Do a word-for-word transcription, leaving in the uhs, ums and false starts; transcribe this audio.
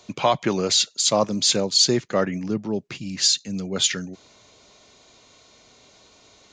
populace saw themselves safeguarding liberal peace in the Western world.